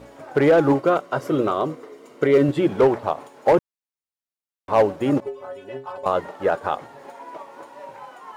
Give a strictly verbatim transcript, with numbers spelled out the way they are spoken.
प्रियालू का असल नाम प्रियंजी लो था और बहाउद्दीन बुखारी ने आबाद किया था।